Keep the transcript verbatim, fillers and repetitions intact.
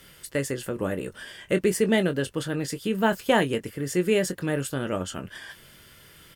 στις τέσσερις Φεβρουαρίου, επισημαίνοντας πως ανησυχεί βαθιά για τη χρήση βίας εκ μέρους των Ρώσων.